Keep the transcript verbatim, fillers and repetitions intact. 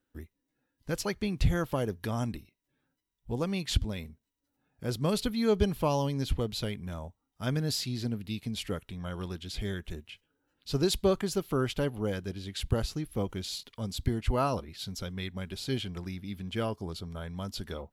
That's like being terrified of Gandhi. Well, let me explain. As most of you have been following this website know, I'm in a season of deconstructing my religious heritage. So this book is the first I've read that is expressly focused on spirituality since I made my decision to leave evangelicalism nine months ago.